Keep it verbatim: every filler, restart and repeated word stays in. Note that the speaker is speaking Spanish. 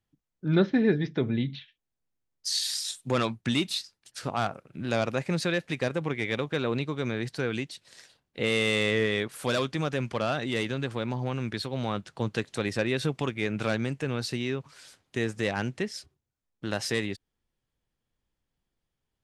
No sé si has visto Bleach. S- Bueno, Bleach, ah, la verdad es que no sabría explicarte porque creo que lo único que me he visto de Bleach eh, fue la última temporada y ahí donde fue más o menos empiezo como a contextualizar y eso porque realmente no he seguido desde antes las series.